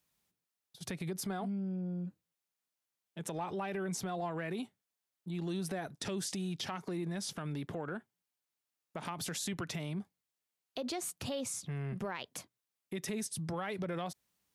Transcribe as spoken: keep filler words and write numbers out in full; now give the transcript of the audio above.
So take a good smell. Mm. It's a lot lighter in smell already. You lose that toasty chocolatiness from the porter. The hops are super tame. It just tastes mm. bright. It tastes bright, but it also